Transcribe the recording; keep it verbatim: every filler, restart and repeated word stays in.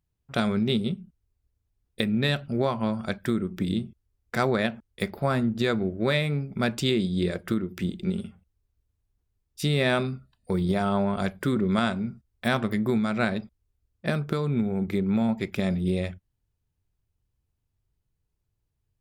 tamo ni inek woko atudu pii ka wek ikwany jami weng ma tye iye atudu pii ni. Ci en oyango atudu man ento ki gum marac en pe onwongo gin mo keken iye.